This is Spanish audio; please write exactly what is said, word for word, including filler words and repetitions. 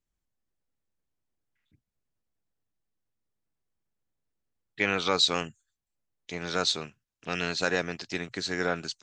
Tienes razón, tienes razón. No necesariamente tienen que ser grandes.